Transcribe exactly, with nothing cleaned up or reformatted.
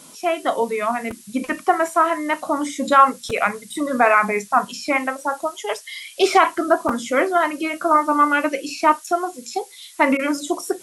şey de oluyor hani gidip de mesela hani ne konuşacağım ki hani bütün gün beraberiz tam iş yerinde mesela konuşuyoruz iş hakkında konuşuyoruz ve hani geri kalan zamanlarda da iş yaptığımız için hani birbirimizi çok sık